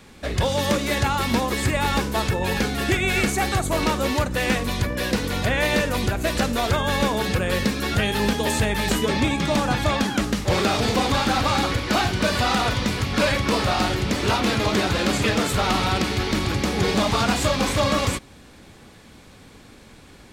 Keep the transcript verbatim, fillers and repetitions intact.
Hoy el amor se apagó y se ha transformado en muerte. El hombre acechando al hombre, el mundo se vistió en mi corazón. Por la uva amada va a empezar, recordar la memoria de los que no están. Uva amada somos todos.